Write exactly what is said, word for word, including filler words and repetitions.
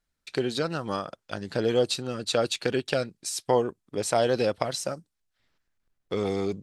çıkaracaksın ama hani kalori açığını açığa çıkarırken spor vesaire de yaparsan e,